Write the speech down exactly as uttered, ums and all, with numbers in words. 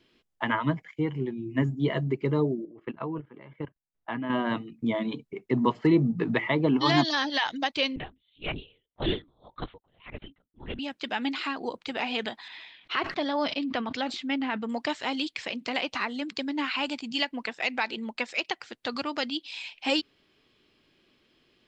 انا عملت خير للناس دي قد كده، وفي الاول في الاخر انا يعني اتبص لي ب- بحاجه اللي هو لا انا. لا لا ما تندم، يعني كل المواقف وكل الحاجات اللي بتمر بيها بتبقى منحة وبتبقى هبة. حتى لو انت ما طلعتش منها بمكافأة ليك، فانت لا اتعلمت منها حاجة تدي لك مكافآت بعدين. مكافأتك في التجربة دي هي